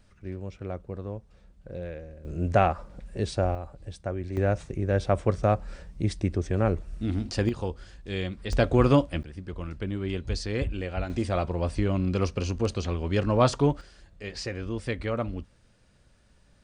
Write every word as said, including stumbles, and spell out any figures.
suscribimos el acuerdo eh, da esa estabilidad y da esa fuerza institucional. Uh-huh. Se dijo, eh, este acuerdo, en principio con el P N V y el P S E, le garantiza la aprobación de los presupuestos al gobierno vasco. Eh, se deduce que ahora...